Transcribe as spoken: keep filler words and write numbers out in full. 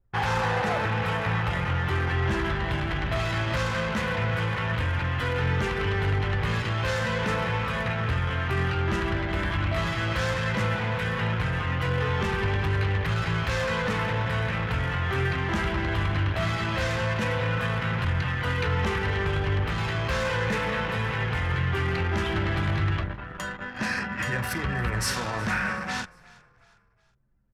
Jag finner ingen svar.